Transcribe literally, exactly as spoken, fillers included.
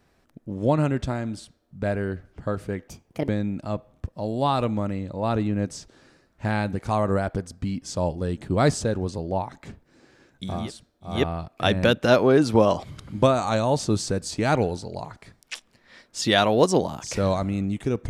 one hundred times better, perfect. Could been up a lot of money, a lot of units. Had the Colorado Rapids beat Salt Lake, who I said was a lock. Uh, yep, uh, I bet that way as well. But I also said Seattle was a lock. Seattle was a lock. So, I mean, you could have